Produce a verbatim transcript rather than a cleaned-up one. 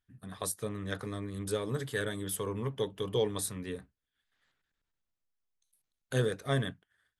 Hani hastanın yakınlarının imza alınır ki herhangi bir sorumluluk doktorda olmasın diye. Evet, aynen.